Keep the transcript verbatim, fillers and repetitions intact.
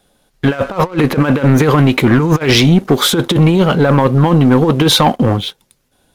La parole est à Madame Véronique Louwagie, pour soutenir l'amendement numéro deux cent onze.